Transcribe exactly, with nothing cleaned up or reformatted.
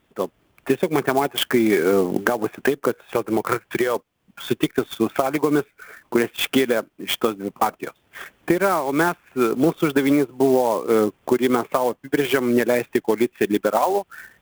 to tiesiog matematiškai gavosi taip, kad socialdemokratai turėjo sutikti su sąlygomis, kurias iškėlė šitos dvi partijos. Tai yra, o mes, mūsų uždavinys buvo, kurį mes savo apibrėžėm, neleisti koaliciją liberalų,